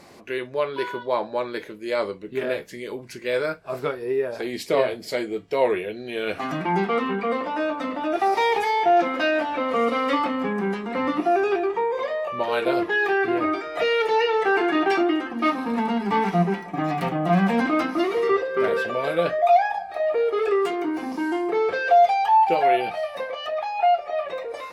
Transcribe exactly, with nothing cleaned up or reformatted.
doing one lick of one, one lick of the other, but yeah. connecting it all together. I've got you, yeah. So you start yeah. in, say, the Dorian, yeah. Minor. Yeah. That's minor. Dorian.